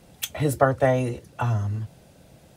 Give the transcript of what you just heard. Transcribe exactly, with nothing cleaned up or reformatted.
his birthday um,